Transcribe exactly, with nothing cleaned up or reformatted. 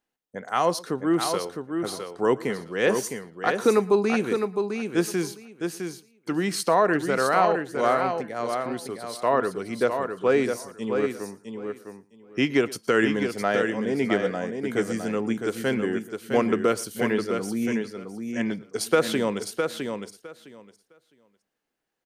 And Alex Caruso, and Alex Caruso has a broken wrist. Broken wrist. I couldn't believe it. I couldn't believe it. This is this is three starters three that are starters out. Well, I don't think Alex well, Caruso is a starter, but he definitely plays anywhere from anywhere from. He get up to thirty minutes a night on any given night because he's an elite defender, one of the best defenders in the league, and especially on especially on especially on especially on.